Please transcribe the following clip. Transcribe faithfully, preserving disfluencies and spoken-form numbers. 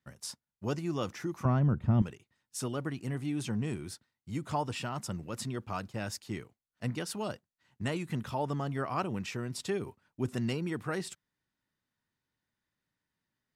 Whether you love true crime or comedy, celebrity interviews or news, you call the shots on what's in your podcast queue. And guess what? Now you can call them on your auto insurance too with the Name Your Price.